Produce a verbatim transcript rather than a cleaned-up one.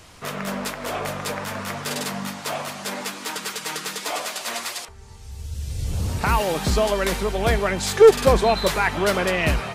Powell accelerating through the lane, running scoop, goes off the back rim and in.